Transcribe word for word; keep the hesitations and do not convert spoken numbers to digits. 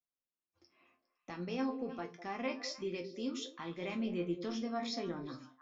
També ha ocupat càrrecs directius al Gremi d'Editors de Barcelona.